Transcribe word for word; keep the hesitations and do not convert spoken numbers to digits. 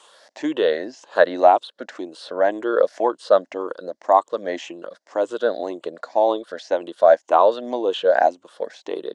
Two days had elapsed between the surrender of Fort Sumter and the proclamation of President Lincoln calling for seventy-five thousand militia as before stated.